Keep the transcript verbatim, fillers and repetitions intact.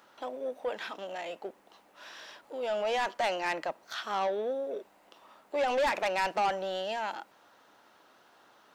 แล้วกูควรทำไงกูกูยังไม่อยากแต่งงานกับเขากูยังไม่อยากแต่งงานตอนนี้อ่ะ